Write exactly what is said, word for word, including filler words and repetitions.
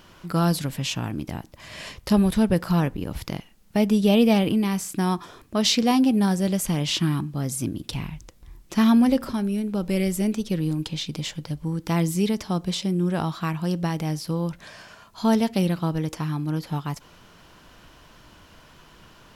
گاز رو فشار میداد تا موتور به کار بیفته و دیگری در این اثنا با شیلنگ نازل سر شمع بازی میکرد. تحمل کامیون با برزنتی که روی اون کشیده شده بود در زیر تابش نور آخرهای بعد از ظهر حال غیر قابل تحمل و طاقت